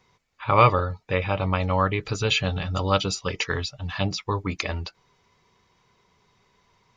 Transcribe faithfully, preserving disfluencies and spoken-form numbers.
However, they had a minority position in the legislatures and hence were weakened.